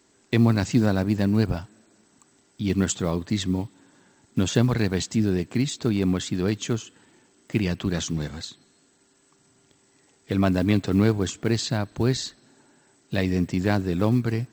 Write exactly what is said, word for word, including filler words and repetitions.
Hemos nacido a la vida nueva y en nuestro bautismo nos hemos revestido de Cristo y hemos sido hechos criaturas nuevas. El mandamiento nuevo expresa, pues, la identidad del hombre